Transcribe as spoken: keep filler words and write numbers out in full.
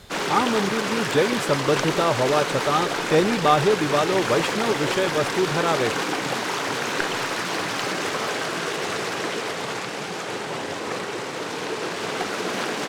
આ મંદિરની જૈન સંબદ્ધતા હોવા છતાં તેની બાહ્ય દિવાલો વૈષ્ણવ વિષય વસ્તુ ધરાવે છે.